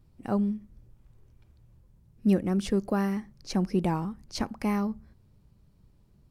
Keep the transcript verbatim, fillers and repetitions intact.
Ông... Nhiều năm trôi qua, trong khi đó, Trọng Cao